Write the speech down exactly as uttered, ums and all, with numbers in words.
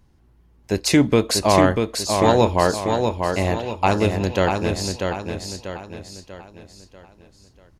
The two books the two are books Swallow Heart, Swallow Heart, and I Live in the Darkness. I Live in the Darkness.